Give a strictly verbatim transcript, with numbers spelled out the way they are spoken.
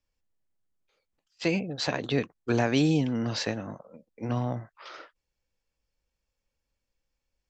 Sí, o sea, yo la vi, no sé, no, no,